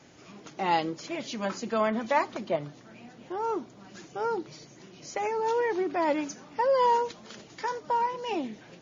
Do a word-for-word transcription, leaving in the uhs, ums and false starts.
And here, she wants to go in her bath again. Oh, oh, say hello, everybody. Hello, come by me.